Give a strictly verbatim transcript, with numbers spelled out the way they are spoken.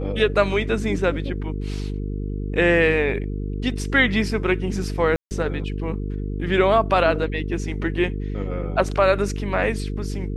Ia tá muito assim, sabe? Tipo, é... que desperdício pra quem se esforça, sabe? Tipo, virou uma parada meio que assim, porque as paradas que mais, tipo assim,